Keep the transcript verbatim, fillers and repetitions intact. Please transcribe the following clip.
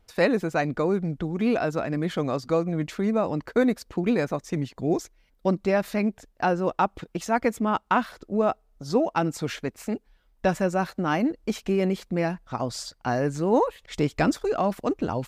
Fell. Es ist ein Golden Doodle, also eine Mischung aus Golden Retriever und Königspudel. Der ist auch ziemlich groß. Und der fängt also ab, ich sage jetzt mal, acht Uhr so an zu schwitzen, dass er sagt, nein, ich gehe nicht mehr raus. Also stehe ich ganz früh auf und laufe.